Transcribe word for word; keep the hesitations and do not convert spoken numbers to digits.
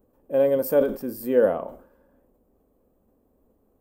and I'm going to set it to zero.